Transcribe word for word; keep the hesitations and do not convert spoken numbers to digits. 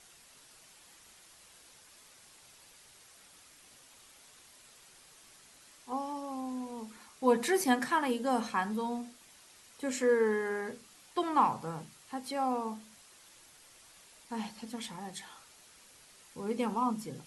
哦，我之前看了一个韩综，就是动脑的，它叫，哎，它叫啥来着？我有点忘记了。